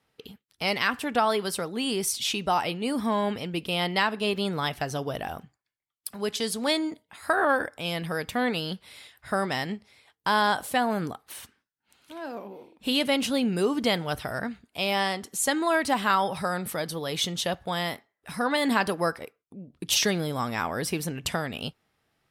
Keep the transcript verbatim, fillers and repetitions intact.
And after Dolly was released, she bought a new home and began navigating life as a widow, which is when her and her attorney, Herman, uh, fell in love. Oh. He eventually moved in with her, and similar to how her and Fred's relationship went, Herman had to work extremely long hours. He was an attorney.